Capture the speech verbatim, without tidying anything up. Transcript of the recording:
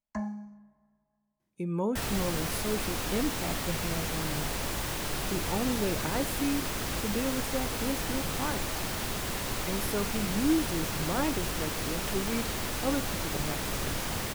emotional and social impact it has on us. The only way I see to deal with that is through Christ. And so he uses my dyslexia to reach other people that have dyslexia.